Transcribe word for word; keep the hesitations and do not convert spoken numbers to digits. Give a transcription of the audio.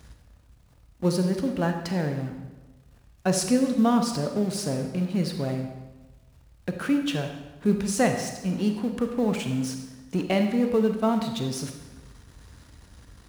was a little black terrier, a skilled master also in his way, a creature who possessed in equal proportions the enviable advantages of